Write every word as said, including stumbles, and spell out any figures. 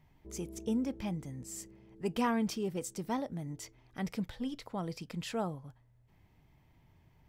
Its independence, the guarantee of its development and complete quality control.